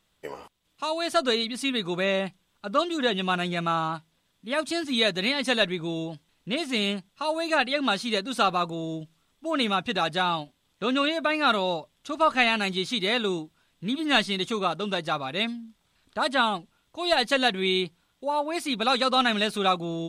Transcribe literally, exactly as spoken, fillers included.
ဟာဝဲဆက်သွယ်ရေးပစ္စည်းတွေကိုပဲအသုံးပြုတဲ့မြန်မာနိုင်ငံမှာတယောက်ချင်းစီရဲ့သတင်းအချက်အလက်တွေကိုနေ့စဉ်ဟာဝဲကတရုတ်မှာရှိတဲ့သူ့စာပါကိုပို့နေမှာဖြစ်တာကြောင့်လုံခြုံရေးအပိုင်းကတော့ချိုးဖောက်ခံရနိုင်ခြေရှိတယ်လို့နည်းပညာရှင်တချို့ကသုံးသပ်ကြပါတယ်။ဒါကြောင့်ကိုယ့်ရဲ့အချက်အလက်တွေဟွာဝဲစီဘယ်လောက်ရောက်သွားနိုင်မလဲဆိုတာကို